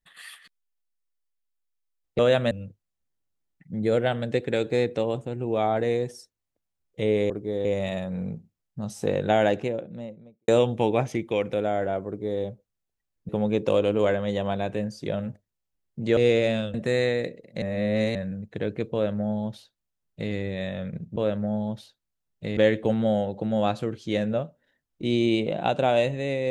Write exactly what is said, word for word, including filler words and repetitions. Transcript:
Obviamente, yo realmente creo que de todos estos lugares, porque, no sé, la verdad que me, me quedo un poco así corto, la verdad, porque como que todos los lugares me llaman la atención. Yo eh, realmente, eh, creo que podemos, eh, podemos eh, ver cómo, cómo va surgiendo y a través de